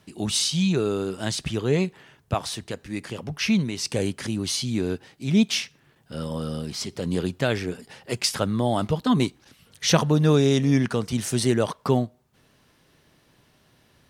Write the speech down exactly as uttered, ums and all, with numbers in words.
aussi euh, inspiré par ce qu'a pu écrire Bookchin, mais ce qu'a écrit aussi euh, Illich. Euh, c'est un héritage extrêmement important. Mais Charbonneau et Ellul, quand ils faisaient leur camp,